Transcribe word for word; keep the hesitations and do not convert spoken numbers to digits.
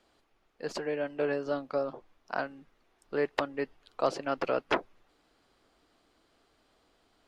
He studied under his uncle and late Pandit Kasinath Rath.